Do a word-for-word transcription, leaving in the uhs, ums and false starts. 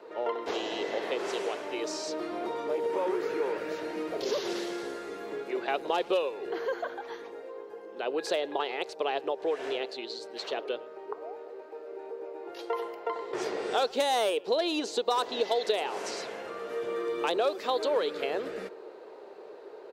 on the offensive like this. My bow is yours. You have my bow. I would say and my axe, but I have not brought any axe uses this chapter. Okay, please, Tsubaki, hold out. I know Kaldori can.